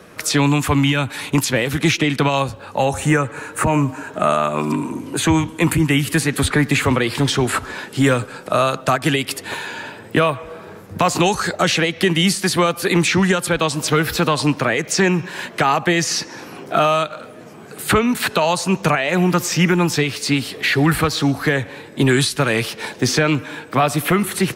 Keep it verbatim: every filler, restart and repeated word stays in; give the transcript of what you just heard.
Und von mir in Zweifel gestellt, aber auch hier vom, ähm, so empfinde ich das etwas kritisch vom Rechnungshof hier äh, dargelegt. Ja, was noch erschreckend ist, das war im Schuljahr zweitausendzwölf zweitausenddreizehn gab es äh, fünftausenddreihundertsiebenundsechzig Schulversuche in Österreich. Das sind quasi fünfzig